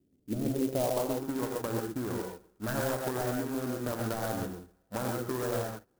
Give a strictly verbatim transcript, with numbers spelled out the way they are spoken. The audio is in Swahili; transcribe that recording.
Naye nitabarikiwa kwa barikio, naye akulaaniye nitamlaani. Mwanzo sura ya